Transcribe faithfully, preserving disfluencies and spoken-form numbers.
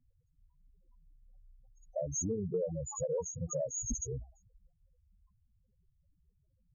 Один дома в хорошем качестве.